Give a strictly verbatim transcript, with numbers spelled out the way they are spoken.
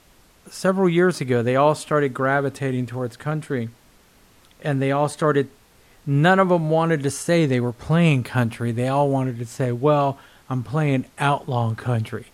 several years ago, they all started gravitating towards country. And they all started, none of them wanted to say they were playing country. They all wanted to say, well, I'm playing outlaw country.